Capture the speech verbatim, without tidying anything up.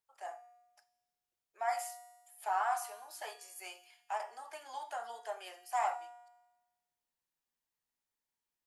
mais fácil, eu não sei dizer. Ah, não tem luta, luta mesmo, sabe?